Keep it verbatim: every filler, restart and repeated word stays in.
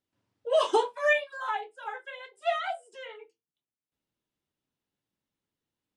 Wolverine lights are fantastic!